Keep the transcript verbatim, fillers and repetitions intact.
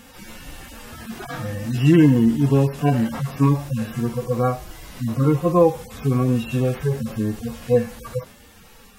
自由に移動したり集まったりすることがどれほど普通の日常生活にとって